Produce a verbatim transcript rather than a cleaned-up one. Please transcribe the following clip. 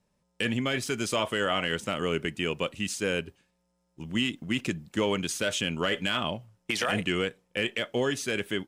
and he might have said this off air, on air. It's not really a big deal, but he said we we could go into session right now. He's right. And do it. Or he said if it